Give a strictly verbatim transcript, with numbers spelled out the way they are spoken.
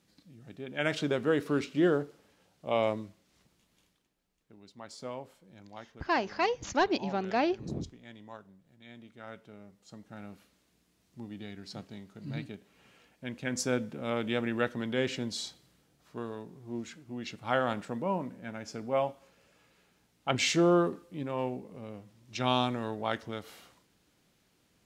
I did. And actually, that very first year, um, it was myself and Wycliffe. Hi, hi, с вами Иван Гай. It was supposed to be Andy Martin, and Andy got uh, some kind of movie date or something, couldn't mm-hmm. make it. And Ken said, uh, do you have any recommendations for who, sh who we should hire on trombone? And I said, well, I'm sure, you know, uh, John or Wycliffe